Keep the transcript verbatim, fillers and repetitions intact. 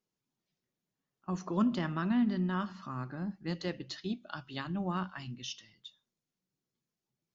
Aufgrund der mangelnden Nachfrage wird der Betrieb ab Januar eingestellt.